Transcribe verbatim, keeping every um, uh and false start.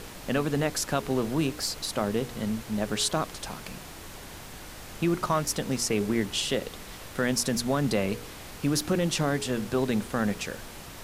and over the next couple of weeks started and never stopped talking. He would constantly say weird shit. For instance, one day, he was put in charge of building furniture.